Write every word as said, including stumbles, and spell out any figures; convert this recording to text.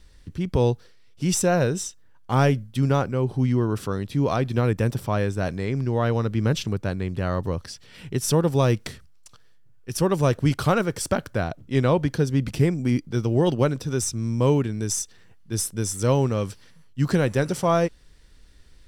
people. He says, I do not know who you are referring to. I do not identify as that name, nor I want to be mentioned with that name, Darrell Brooks. It's sort of like, it's sort of like we kind of expect that, you know, because we became, we the, the world went into this mode in this, this, this zone of you can identify